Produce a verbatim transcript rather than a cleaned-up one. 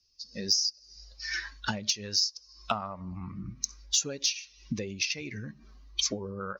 is I just um, switch the shader for